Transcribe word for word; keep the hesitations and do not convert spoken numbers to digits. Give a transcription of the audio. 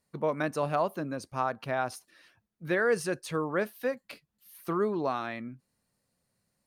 about mental health in this podcast, there is a terrific through line